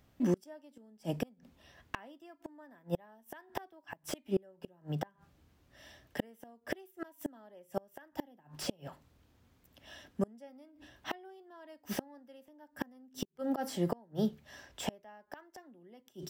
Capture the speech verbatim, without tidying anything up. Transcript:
무지하게 좋은 잭은 아이디어뿐만 아니라 산타도 같이 빌려오기로 합니다. 그래서 크리스마스 마을에서 산타를 납치해요. 문제는 할로윈 마을의 구성원들이 생각하는 기쁨과 즐거움이 죄다 깜짝 놀래키기,